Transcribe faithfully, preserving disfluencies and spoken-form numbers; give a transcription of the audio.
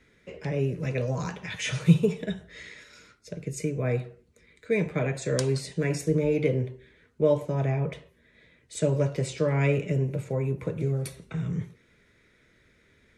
I like it a lot, actually. So I could see why Korean products are always nicely made and well thought out. So let this dry, and before you put your um,